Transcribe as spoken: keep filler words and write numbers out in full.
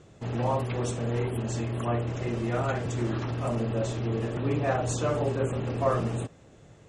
law enforcement agency like the K B I to come investigate it. We have several different departments.